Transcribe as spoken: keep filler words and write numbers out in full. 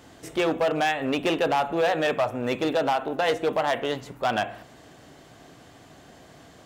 इसके ऊपर मैं निकल का धातु है, मेरे पास निकल का धातु था, इसके ऊपर हाइड्रोजन चिपकाना है।